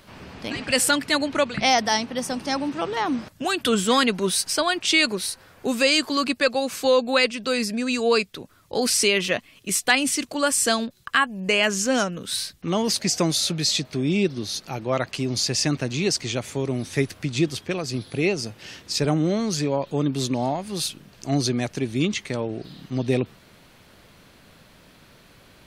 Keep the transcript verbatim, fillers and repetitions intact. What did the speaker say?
Tem... Dá a impressão que tem algum problema. É, dá a impressão que tem algum problema. Muitos ônibus são antigos. O veículo que pegou fogo é de dois mil e oito, ou seja, está em circulação há dez anos. Não os que estão substituídos, agora aqui uns sessenta dias, que já foram feitos pedidos pelas empresas, serão onze ônibus novos, onze metros e vinte, que é o modelo